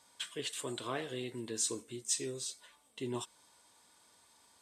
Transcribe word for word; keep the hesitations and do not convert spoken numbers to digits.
spricht von drei Reden des Sulpicius, die noch